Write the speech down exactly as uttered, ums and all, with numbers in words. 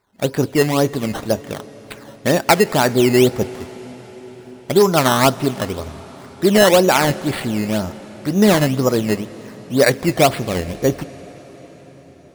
അത് കൃത്യമായിട്ട് മനസ്സിലാക്കുക. അത് കഅബയിലേ പറ്റും. അതുകൊണ്ടാണ് ആദ്യം അത് പറഞ്ഞത്. പിന്നെ വൽ ആകിഫീന, പിന്നെയാണ് എന്ത് പറയുന്നത്? ഈ ഇഅ്തികാഫ് പറയുന്നത്.